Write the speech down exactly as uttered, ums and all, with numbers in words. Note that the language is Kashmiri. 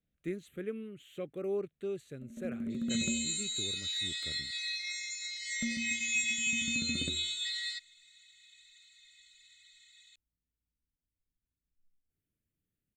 تہنٛز فلم سوکورور تہٕ سٮ۪نسر آیہِ تنقیٖدی طور مشہوٗر کرنہٕ۔